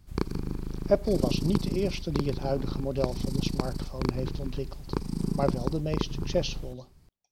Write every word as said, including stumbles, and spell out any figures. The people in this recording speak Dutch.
Apple was niet de eerste die het huidige model van de smartphone heeft ontwikkeld, maar wel de meest succesvolle.